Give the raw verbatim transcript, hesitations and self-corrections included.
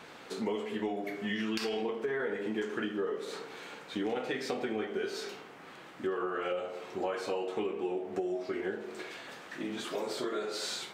Most people usually won't look there and it can get pretty gross. So you want to take something like this, your uh, Lysol toilet bowl cleaner. You just want to sort of